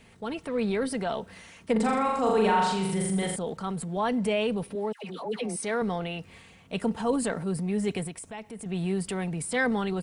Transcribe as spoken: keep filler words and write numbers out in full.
twenty-three years ago, Kentaro Kobayashi's dismissal comes one day before the opening ceremony. A composer whose music is expected to be used during the ceremony was